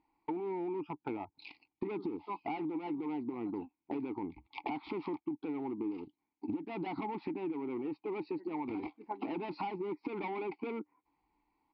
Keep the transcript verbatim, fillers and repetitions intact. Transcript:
উনষাট টাকা, ঠিক আছে, একদম একদম একদম একদম। এই দেখুন একশো সত্তর টাকার মধ্যে পেয়ে যাবেন, যেটা দেখাবো সেটাই দেবো। দেখুন স্টকের শেষ নেই আমাদের, এটা সাইজ এক্সেল, ডবল এক্সেল,